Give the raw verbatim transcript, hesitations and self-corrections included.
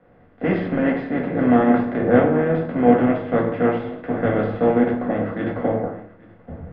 This makes it amongst the earliest modern structures to have a solid concrete core.